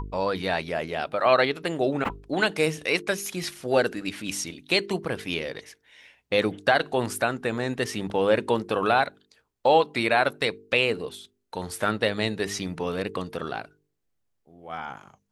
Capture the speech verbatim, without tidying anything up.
Oh, ya, ya, ya. Pero ahora yo te tengo una, una que es, esta sí es fuerte y difícil. ¿Qué tú prefieres? ¿Eructar constantemente sin poder controlar o tirarte pedos constantemente sin poder controlar? Wow.